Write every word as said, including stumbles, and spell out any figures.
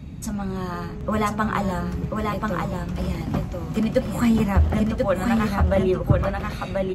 Sa mga wala pang alam, wala ito. pang alam, ayan, ito. Ganito po kahirap, ganito po nakakabaliw ko, na nakakabaliw.